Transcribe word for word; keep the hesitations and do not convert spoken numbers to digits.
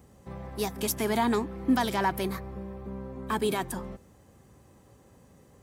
y haz que este verano valga la pena. Avirato.